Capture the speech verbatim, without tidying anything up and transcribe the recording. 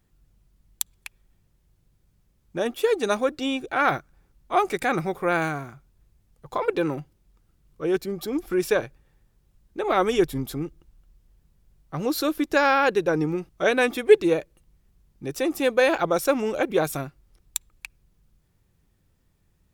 Nantwi gyina hɔ din a ɔnkeka ne ho koraa. Ɛkɔm de no. Ɔyɛ tuntum firi sɛ ne maame yɛ tuntum. Ahosuo fitaa deda ne mu. Ɔyɛ nantwi bi deɛ. Ne tenten bɛyɛ abasamu aduasa.